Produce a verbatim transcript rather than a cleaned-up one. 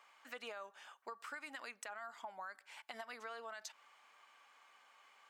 video, we're proving that we've done our homework and that we really want to